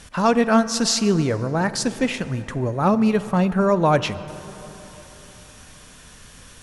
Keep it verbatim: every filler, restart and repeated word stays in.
How did Aunt Cecilia relax sufficiently to allow me to find her a lodging?